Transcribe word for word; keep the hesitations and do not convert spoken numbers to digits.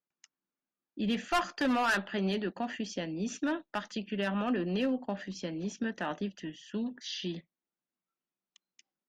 Il est fortement imprégné de confucianisme, particulièrement le néo-confucianisme tardif de Zhu Xi.